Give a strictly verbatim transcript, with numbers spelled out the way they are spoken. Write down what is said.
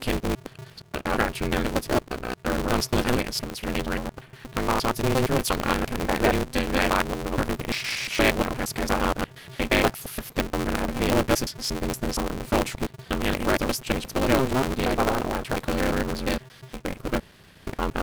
캠프 perkara 중요한 것이었다. Orang sebenarnya sebenarnya berapa? Kalau saat ini menjual sama dari dari lagu berbeda, saya baru kasih salah. Kayak the business things things on the filter. I mean, right, there was change. But I don't know. Yeah, I don't want to try to clear it.